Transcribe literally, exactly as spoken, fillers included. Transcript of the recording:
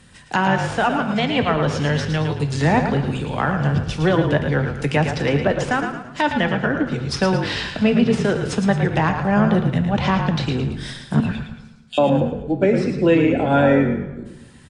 Uh, some, many of our listeners know exactly who you are, and they're thrilled that you're the guest today, but some have never heard of you. So maybe just uh, some of your background and, and what happened to you. Uh, um, well, basically, I